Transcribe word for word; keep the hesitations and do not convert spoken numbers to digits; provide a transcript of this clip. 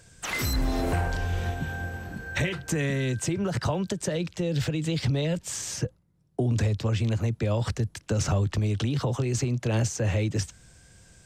Hat äh, ziemlich Kante gezeigt, der Friedrich Merz, und hat wahrscheinlich nicht beachtet, dass halt wir gleich auch ein bisschen Interesse haben, dass